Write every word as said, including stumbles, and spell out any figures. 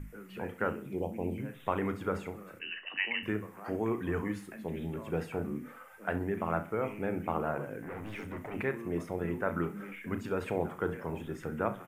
en tout cas de leur point de vue, par les motivations. Pour eux, les Russes sont une motivation de, animée par la peur, même par la, l'envie de conquête, mais sans véritable motivation, en tout cas du point de vue des soldats.